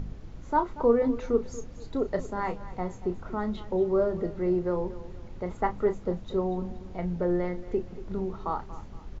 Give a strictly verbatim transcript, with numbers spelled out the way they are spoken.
South Korean troops stood aside as they crunched over the gravel that separates the zone and Ballistic Blue Hearts.